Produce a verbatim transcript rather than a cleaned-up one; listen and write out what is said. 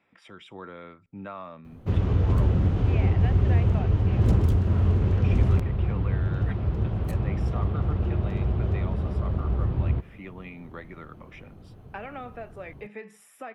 are sort of numb to the world. Yeah, that's what I thought too. She's like a killer, and they suffer from killing, but they also suffer from like feeling regular emotions. I don't know if that's like if it's like